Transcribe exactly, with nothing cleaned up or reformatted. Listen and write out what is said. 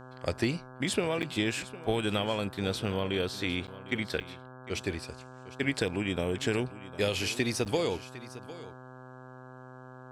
A ty? My sme mali tiež, v pohode na Valentína sme mali asi štyridsať. Do štyridsať. štyridsať ľudí na večeru. Ja, že štyridsaťdva.